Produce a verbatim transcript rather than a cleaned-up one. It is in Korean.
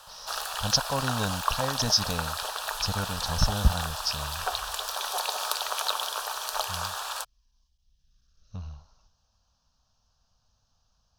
반짝거리는 타일 재질의 재료를 잘 쓰는 사람이었지. 음. 음.